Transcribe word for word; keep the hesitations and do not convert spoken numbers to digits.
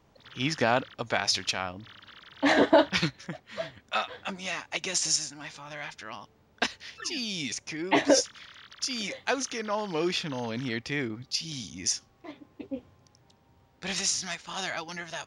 He's got a bastard child. uh, um, yeah, I guess this isn't my father after all. Jeez, Coops. Gee, I was getting all emotional in here too. Jeez. But if this is my father, I wonder if that